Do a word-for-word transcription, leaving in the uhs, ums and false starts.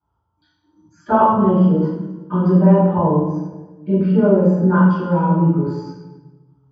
Stark naked, under bare poles, in puris naturae libus.